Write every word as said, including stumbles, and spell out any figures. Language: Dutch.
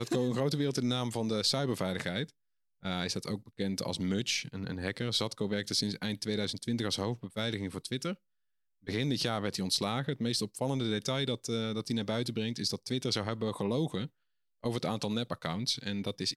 Dat komt een grote wereld in de naam van de cyberveiligheid. Uh, hij staat ook bekend als Mudge, een, een hacker. Zatko werkte sinds eind tweeduizend twintig als hoofdbeveiliging voor Twitter. Begin dit jaar werd hij ontslagen. Het meest opvallende detail dat, uh, dat hij naar buiten brengt is dat Twitter zou hebben gelogen over het aantal nep-accounts. En dat is